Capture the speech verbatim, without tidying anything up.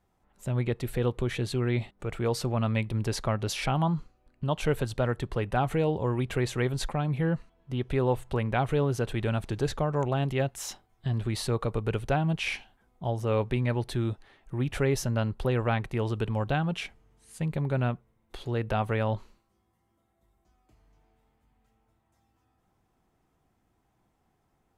Then we get to Fatal Push Ezuri, but we also want to make them discard this Shaman. Not sure if it's better to play Davriel or Retrace Raven's Crime here. The appeal of playing Davriel is that we don't have to discard our land yet, and we soak up a bit of damage, although being able to retrace and then play Rag deals a bit more damage. I think I'm gonna play Davriel.